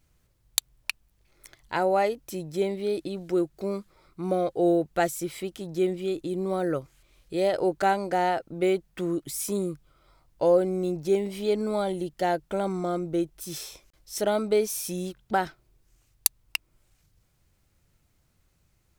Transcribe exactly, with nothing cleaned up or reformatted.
Hawaii janvier ibueku mo au Pacifique janvier inualo. Ye okanga betu sin oni janvier nualika clan beti. Sran be si pa.